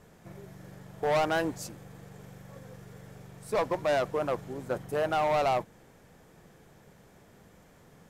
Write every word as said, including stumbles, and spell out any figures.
kwa wananchi. Sio kwamba ya kwenda kuuza tena wala